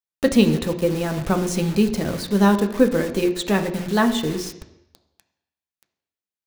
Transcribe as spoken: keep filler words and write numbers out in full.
Bettina took in the unpromising details without a quiver of the extravagant lashes.